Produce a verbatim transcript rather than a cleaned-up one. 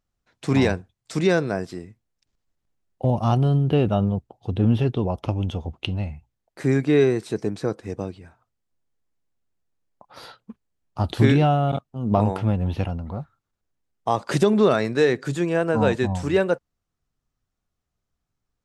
어, 두리안. 두리안 알지? 어, 아는데 나는 그 냄새도 맡아본 적 없긴 해. 그게 진짜 냄새가 대박이야. 아, 그, 어, 두리안만큼의 냄새라는 거야? 아, 그 정도는 아닌데, 그 중에 하나가 어, 이제 어. 두리안 같은